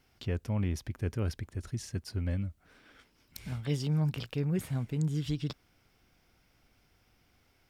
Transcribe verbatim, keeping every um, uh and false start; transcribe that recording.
qui attend les spectateurs et spectatrices cette semaine? En résumant quelques mots, c'est un peu une difficulté.